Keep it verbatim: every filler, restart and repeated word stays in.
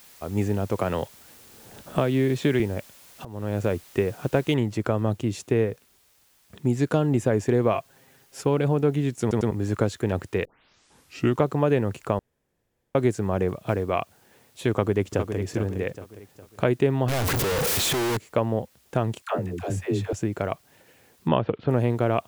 水菜とかのああいう種類の葉物野菜って畑に直まきして水管理さえすればそれほど技術も難しくなくて、収穫までの期間いっかげつもあればあれば収穫できちゃったりするんで、回転も早くて収益化も短期間で達成しやすいから、まあ そ, その辺から